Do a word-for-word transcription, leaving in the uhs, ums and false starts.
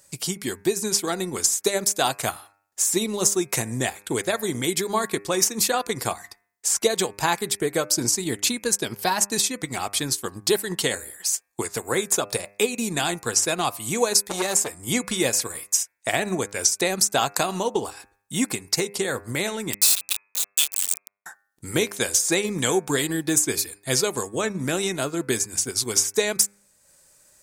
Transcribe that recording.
to keep your business running with Stamps dot com. Seamlessly connect with every major marketplace and shopping cart. Schedule package pickups and see your cheapest and fastest shipping options from different carriers, with rates up to eighty-nine percent off U S P S and U P S rates. And with the Stamps dot com mobile app, you can take care of mailing and make the same no-brainer decision as over one million other businesses with Stamps.